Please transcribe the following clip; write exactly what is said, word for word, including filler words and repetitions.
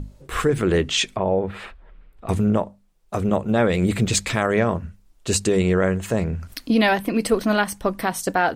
privilege of of not of not knowing. You can just carry on, just doing your own thing. You know, I think we talked on the last podcast about